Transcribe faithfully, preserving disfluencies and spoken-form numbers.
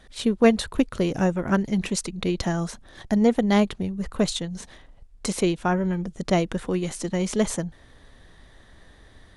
She went quickly over uninteresting details, and never nagged me with questions to see if I remembered the day before yesterday's lesson.